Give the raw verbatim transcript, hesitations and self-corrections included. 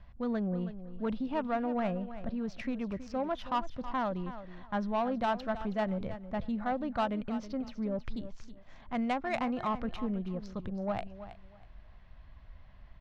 Willingly would he have run away, but he was treated with so much hospitality as Wali Dad's representative that he hardly got an instant's real peace, and never any opportunity of slipping away.